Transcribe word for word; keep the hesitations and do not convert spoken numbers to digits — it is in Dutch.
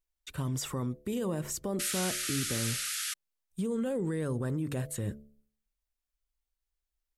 which comes from B O F sponsor eBay. You'll know real when you get it.